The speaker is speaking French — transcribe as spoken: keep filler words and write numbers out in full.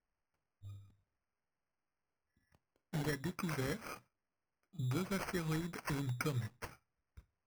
Il a découvert deux astéroïdes et une comète.